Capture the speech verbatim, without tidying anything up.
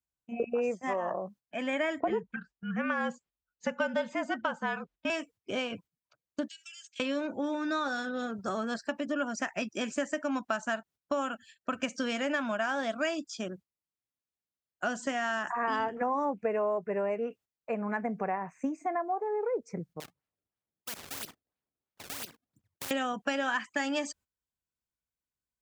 O sea, tipo, él era el, ¿cuál es? el personaje más, o sea, cuando él se hace pasar, que, eh, tú te acuerdas que hay un uno o dos, dos, dos capítulos, o sea, él, él se hace como pasar por, porque estuviera enamorado de Rachel. O sea, Ah, y no, pero, pero él en una temporada sí se enamora de Rachel, po. pero, pero hasta en eso